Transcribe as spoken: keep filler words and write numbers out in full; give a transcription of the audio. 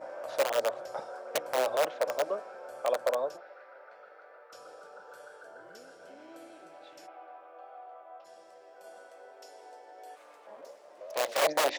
فرهدة إقرار فرهدة على فرهدة